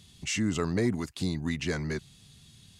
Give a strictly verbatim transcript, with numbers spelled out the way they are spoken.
Shoes are made with Keen Regen Mid.